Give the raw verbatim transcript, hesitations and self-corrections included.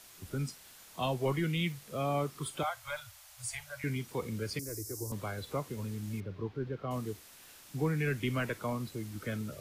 Friends, uh, what do you need uh, to start? Well, the same that you need for investing, that if you're going to buy a stock, you're going to need a brokerage account, you're going to need a demat account so you can